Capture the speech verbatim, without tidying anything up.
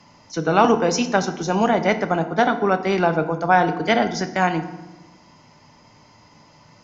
Seda laulupäeva sihtasutuse mured ja ettepanekud ära kuulata, eelarve kohta vajalikud järeldused teha ning